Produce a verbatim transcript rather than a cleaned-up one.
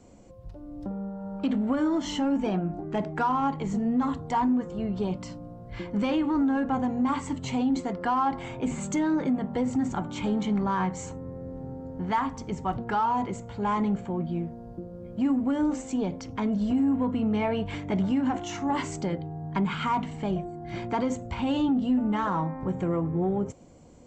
It will show them that God is not done with you yet. They will know by the massive change that God is still in the business of changing lives. That is what God is planning for you. You will see it, and you will be Mary that you have trusted and had faith that is paying you now with the rewards.